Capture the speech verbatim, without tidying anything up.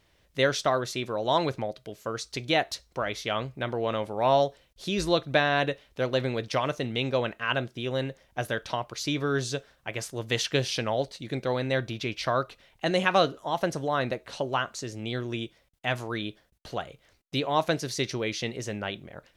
their star receiver along with multiple firsts to get Bryce Young, number one overall. He's looked bad. They're living with Jonathan Mingo and Adam Thielen as their top receivers. I guess Laviska Shenault you can throw in there, D J Chark. And they have an offensive line that collapses nearly every play. The offensive situation is a nightmare.